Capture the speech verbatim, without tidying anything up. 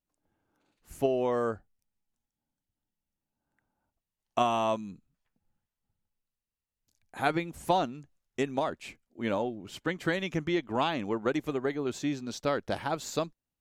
for um, having fun in March. You know, spring training can be a grind. We're ready for the regular season to start. To have some